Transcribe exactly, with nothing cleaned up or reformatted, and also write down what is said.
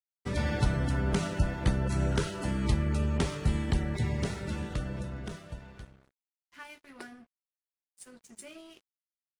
Hi everyone! So today